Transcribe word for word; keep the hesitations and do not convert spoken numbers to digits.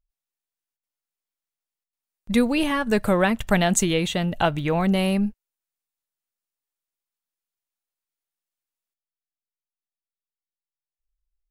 Do we have the correct pronunciation of your name?